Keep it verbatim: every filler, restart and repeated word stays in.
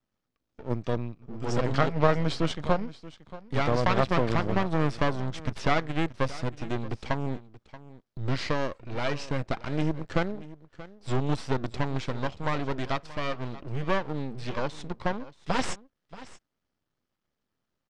Und dann ist der Krankenwagen nicht durchgekommen? Ja, das war nicht mal ein Krankenwagen, sondern es war so ein Spezialgerät, was hätte den Betonmischer leichter hätte anheben können. So musste der Betonmischer nochmal über die Radfahrerin rüber, um sie rauszubekommen. Was? Was?